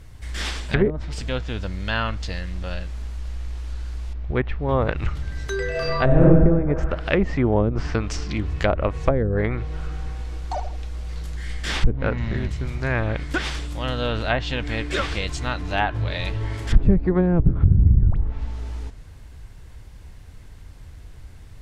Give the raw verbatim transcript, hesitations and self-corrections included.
I know I'm supposed to go through the mountain, but... Which one? I have a feeling it's the icy one, since you've got a fire ring. But mm. other than that... One of those, I should have paid... Okay, it's not that way. Check your map.